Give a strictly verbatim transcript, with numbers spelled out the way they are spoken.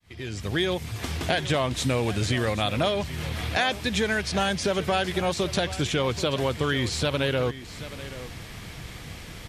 Is the real at Jon Snow with a zero, not an O. At Degenerates nine seven five. You can also text the show at seven one three, seven eight zero